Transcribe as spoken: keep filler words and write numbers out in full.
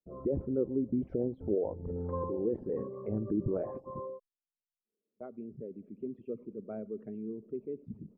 definitely be transformed. Listen and be blessed. That being said, if you came to church with the Bible, can you pick it?